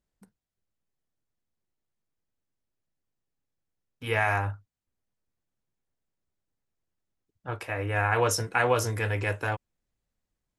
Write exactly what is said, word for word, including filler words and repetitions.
Yeah. Okay. Yeah. I wasn't I wasn't gonna get that.